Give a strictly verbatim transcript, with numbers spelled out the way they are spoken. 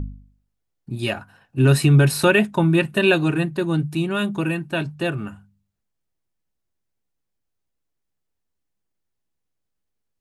Ya. Los inversores convierten la corriente continua en corriente alterna.